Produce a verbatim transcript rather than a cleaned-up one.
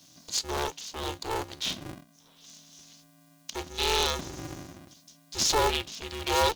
It's not for barbecue. But now, decided to figure it out.